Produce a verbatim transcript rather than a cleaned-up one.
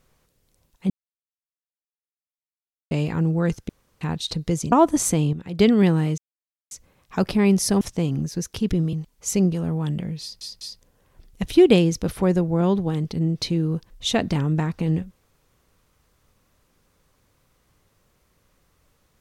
I on worth being attached to busy. All the same, I didn't realize how caring so many things was keeping me in singular wonders. A few days before the world went into shutdown back in